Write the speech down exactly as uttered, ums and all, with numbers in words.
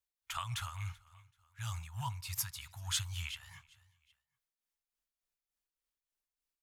长城让你忘记自己孤身一人。